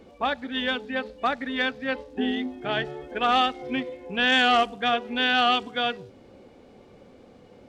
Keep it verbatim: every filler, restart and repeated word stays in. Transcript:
Pagriezieties, pagriezieties tikai krāsni, neapgāz, neapgāz.